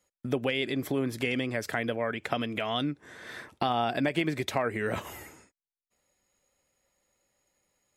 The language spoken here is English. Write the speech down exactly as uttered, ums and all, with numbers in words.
the way it influenced gaming has kind of already come and gone. Uh, and that game is Guitar Hero.